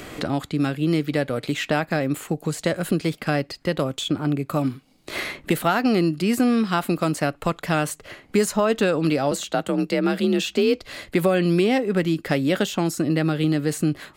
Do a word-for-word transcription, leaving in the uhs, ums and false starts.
Auch die Marine wieder deutlich stärker im Fokus der Öffentlichkeit der Deutschen angekommen. Wir fragen in diesem Hafenkonzert-Podcast, wie es heute um die Ausstattung der Marine steht. Wir wollen mehr über die Karrierechancen in der Marine wissen